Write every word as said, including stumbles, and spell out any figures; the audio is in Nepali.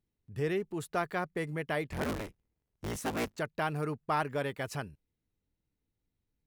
धेरै पुस्ताका पेग्मेटाइटहरूले यी सबै चट्टानहरू पार गरेका छन्।